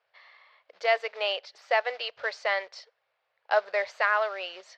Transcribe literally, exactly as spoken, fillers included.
designate seventy percent of their salaries